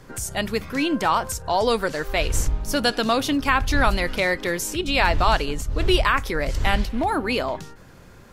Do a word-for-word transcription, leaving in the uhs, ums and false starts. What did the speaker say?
and with green dots all over their face, so that the motion capture on their characters' C G I bodies would be accurate and more real.